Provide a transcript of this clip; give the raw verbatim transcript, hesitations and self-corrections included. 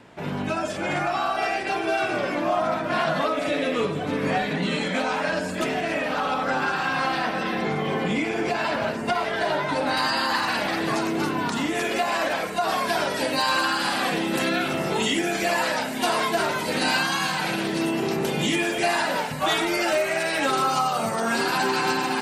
Cause we're all in the mood for a mountains in the mood. And you got us feeling alright. You got us fucked up tonight. You got us fucked up tonight. You got us fucked up tonight. You got us feeling